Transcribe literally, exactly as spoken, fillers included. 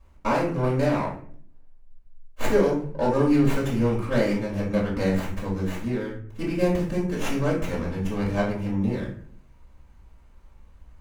I'm going now. Still, although he was such a young crane and had never danced until this year, he began to think that she liked him and enjoyed having him near.